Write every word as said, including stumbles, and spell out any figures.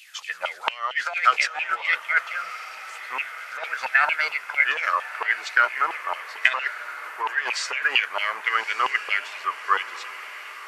You know, is that a cartoon? That was an animated cartoon? Yeah, Courageous Captain Enterprise. It's like, we're reinstating it now. I'm doing the new adventures of Courageous